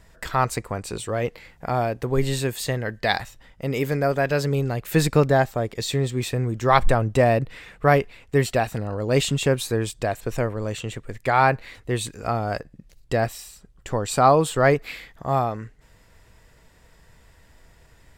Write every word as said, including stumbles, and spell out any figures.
consequences, right? Uh, the wages of sin are death. And even though that doesn't mean like physical death, like as soon as we sin, we drop down dead, right? There's death in our relationships. There's death with our relationship with God. There's uh, death to ourselves, right? Um,